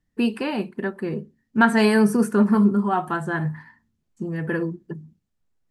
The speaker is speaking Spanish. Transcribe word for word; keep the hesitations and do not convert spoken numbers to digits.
pique, creo que más allá de un susto no, no va a pasar, si me preguntan.